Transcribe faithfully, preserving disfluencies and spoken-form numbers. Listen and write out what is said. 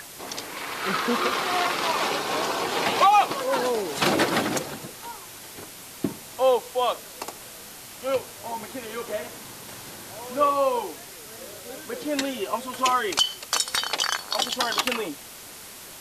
Oh, fuck. Yo, oh, McKinley, you okay? No! McKinley, I'm so sorry. I'm so sorry, McKinley.